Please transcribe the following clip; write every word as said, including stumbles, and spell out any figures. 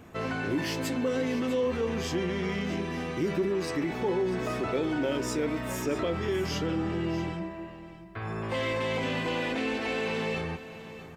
Лишь тьма и много лжи, и груз грехов был на сердце повешен.